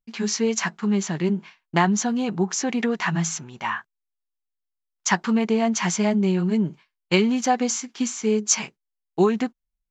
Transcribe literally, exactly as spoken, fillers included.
교수의 작품 해설은 남성의 목소리로 담았습니다. 작품에 대한 자세한 내용은 엘리자베스 키스의 책 올드